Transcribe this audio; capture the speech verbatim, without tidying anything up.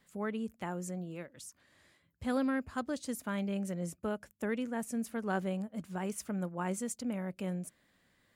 forty thousand years. Pillemer published his findings in his book, thirty Lessons for Loving, Advice from the Wisest Americans.